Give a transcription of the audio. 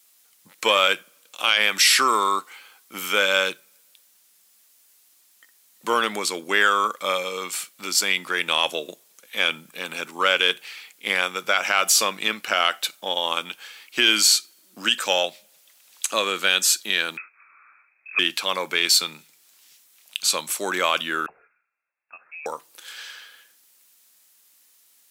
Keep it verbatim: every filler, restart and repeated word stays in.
but I am sure that Burnham was aware of the Zane Grey novel and, and had read it, and that that had some impact on his recall of events in the Tano Basin some forty-odd years before.